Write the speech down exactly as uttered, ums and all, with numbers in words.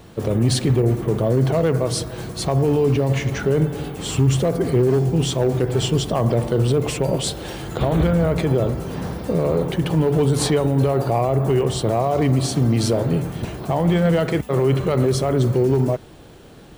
და მის კიდევ უფრო გავითარებას საბოლოო ჯამში ჩვენ ზუსტად ევროპულ საუკეთესო სტანდარტებზე გვსვავს. გამომდინარე აქედან თვითონ ოპოზიციამ უნდა გაარკვიოს რა არის მისი მიზანი. გამომდინარე აქედან რომ ითქვან ეს არის ბოლო